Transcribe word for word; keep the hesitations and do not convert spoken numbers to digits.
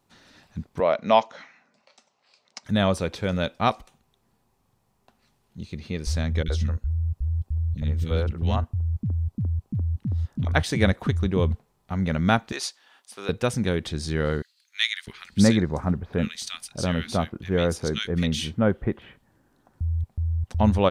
and bright knock. Now as I turn that up, you can hear the sound goes from an inverted one. I'm actually going to quickly do a, I'm going to map this so that it doesn't go to zero, negative one hundred percent. It only starts at zero, so it means there's no pitch envelope